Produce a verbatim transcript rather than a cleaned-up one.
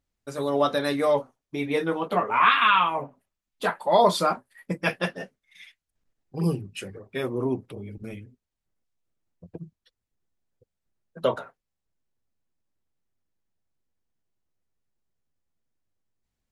De seguro voy a tener yo viviendo en otro lado. Muchas cosas. Cónchale, qué bruto, Dios mío. Me toca.